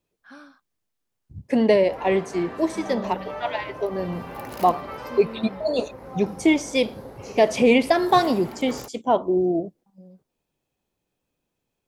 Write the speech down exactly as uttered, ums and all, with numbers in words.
근데 알지? 포시즌 다른 나라에서는 막 기본이 육, 칠십, 그러니까 제일 싼 방이 육, 칠십 하고